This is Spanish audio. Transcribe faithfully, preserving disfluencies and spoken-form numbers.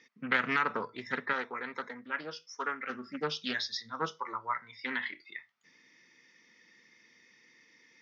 Bernardo y cerca de cuarenta templarios fueron reducidos y asesinados por la guarnición egipcia.